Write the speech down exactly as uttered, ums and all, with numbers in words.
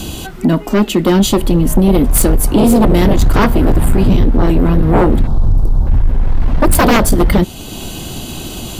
No clutch or downshifting is needed, so it's easy to manage coffee with a free hand while you're on the road. Let's head out to the country.